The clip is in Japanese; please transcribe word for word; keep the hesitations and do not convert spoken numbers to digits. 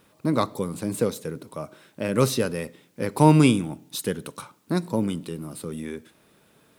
ね、学校の先生をしてるとか、えー、ロシアで、えー、公務員をしてるとか、ね、公務員っていうのはそういう